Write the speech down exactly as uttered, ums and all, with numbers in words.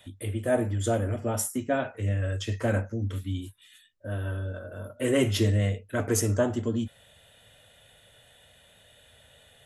evitare di usare la plastica e cercare appunto di eh, eleggere rappresentanti politici